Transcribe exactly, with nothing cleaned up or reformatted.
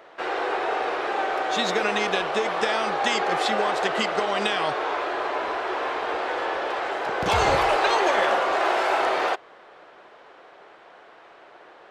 She's going to need to dig down deep if she wants to keep going now. Oh, out of nowhere!